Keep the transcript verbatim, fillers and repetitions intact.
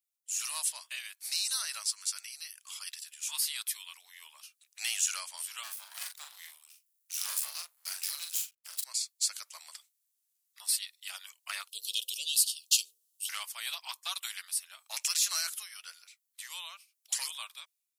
Zürafa? Evet. Neyine hayransın mesela? Neyine hayret ediyorsun? Nasıl yatıyorlar, uyuyorlar? Neyin zürafa? Zürafa. Ayakta uyuyorlar. Zürafalar bence öyledir. Yatmaz sakatlanmadan. Nasıl? Yani ayakta o kadar duramaz ki. Kim? Zürafa ya da atlar da öyle mesela. Atlar için ayakta uyuyor derler. Diyorlar. Uyuyorlar da.